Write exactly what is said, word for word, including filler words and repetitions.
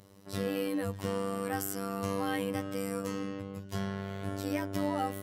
Que meu coração ainda é teu, que a tua